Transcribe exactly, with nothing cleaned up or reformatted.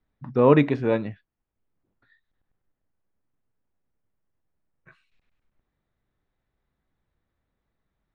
computador y que se dañe.